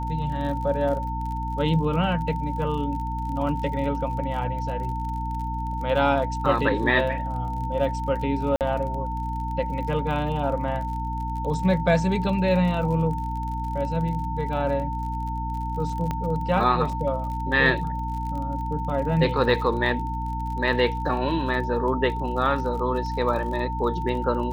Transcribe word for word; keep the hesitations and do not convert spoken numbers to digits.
भी हैं, पर यार वही बोला ना, टेक्निकल नॉन टेक्निकल कंपनी आ रही सारी। मेरा एक्सपर्टीज है, मेरा एक्सपर्टीज हो यार वो टेक्निकल का है यार, मैं उसमें पैसे भी कम दे रहे हैं यार, वो लोग पैसा भी बेकार है, तो उसको क्या उसका मैं कोई फायदा नहीं। देखो देखो मैं मैं देखता हूँ, मैं ज़रूर देखूंगा, ज़रूर इसके बारे में खोजबीन करूंगा